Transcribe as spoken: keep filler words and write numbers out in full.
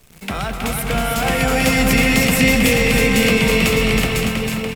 Отпускаю, иди.